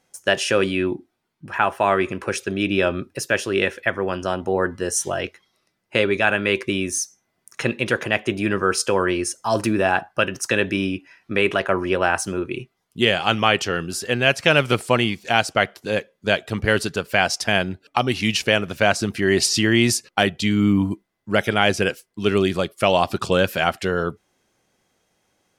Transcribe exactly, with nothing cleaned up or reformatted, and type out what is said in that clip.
that show you how far you can push the medium, especially if everyone's on board this, like, hey, we got to make these con- interconnected universe stories. I'll do that, but it's going to be made like a real ass movie. Yeah, on my terms. And that's kind of the funny aspect that, that compares it to Fast ten. I'm a huge fan of the Fast and Furious series. I do recognize that it literally like fell off a cliff after